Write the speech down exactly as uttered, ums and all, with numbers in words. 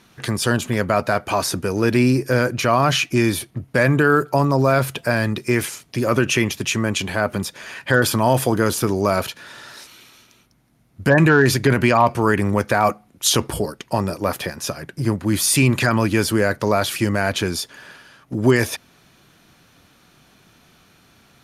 concerns me about that possibility, uh, Josh, is Bender on the left, and if the other change that you mentioned happens, Harrison Awful goes to the left. Bender is going to be operating without support on that left-hand side. You know, we've seen Kamil Jezwiak the last few matches with